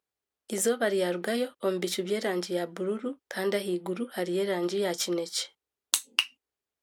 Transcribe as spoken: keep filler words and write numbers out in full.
Eizooba ryarugayo omu bicu by'erangi ya bururu kandi ahaiguru hariyo erangi ya kinekye.